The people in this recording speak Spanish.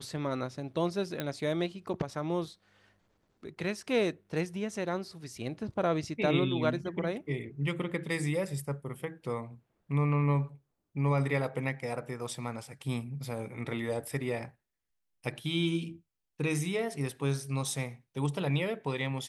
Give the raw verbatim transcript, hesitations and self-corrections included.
semanas. Entonces, en la Ciudad de México pasamos, ¿crees que tres días serán suficientes para visitar los Sí, lugares de yo por creo ahí? que, yo creo que tres días está perfecto. No, no, no, no valdría la pena quedarte dos semanas aquí. O sea, en realidad sería aquí tres días y después, no sé, ¿te gusta la nieve? Podríamos